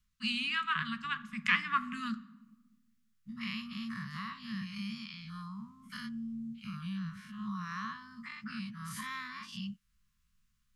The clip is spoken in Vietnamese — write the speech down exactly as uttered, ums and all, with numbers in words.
Ý các bạn là các bạn phải cãi cho bằng được. Mẹ em cảm giác như thế nó phân kiểu như là phân hóa các người nó xa ấy chị.